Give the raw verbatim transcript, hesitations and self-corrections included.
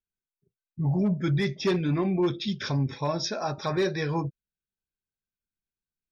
Le groupe détient de nombreux titres en France à travers des reprises.